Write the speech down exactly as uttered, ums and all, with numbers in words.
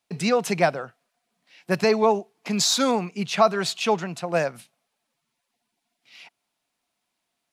a deal together that they will consume each other's children to live.